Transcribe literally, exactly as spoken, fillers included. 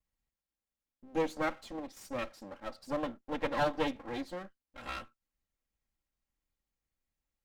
there's not too many snacks in the house because I'm a, like an all-day grazer. Uh-huh.